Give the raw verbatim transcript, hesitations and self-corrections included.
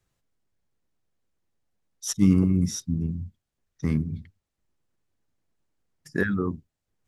Sim, sim, sim. Você é louco.